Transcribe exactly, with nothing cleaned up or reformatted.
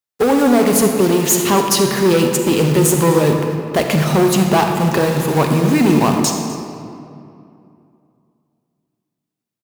All your negative beliefs help to create the invisible rope that can hold you back from going for what you really want.